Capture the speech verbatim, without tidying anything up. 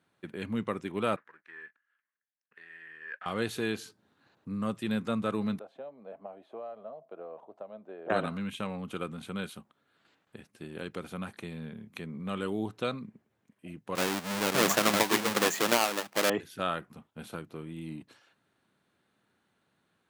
es muy particular porque eh, a veces no tiene tanta argumentación, es más visual, ¿no? Pero justamente, claro. Bueno, a mí me llama mucho la atención eso. Este, hay personas que, que no le gustan y por ahí... Mira, son un poco impresionables por ahí. Exacto, exacto. Y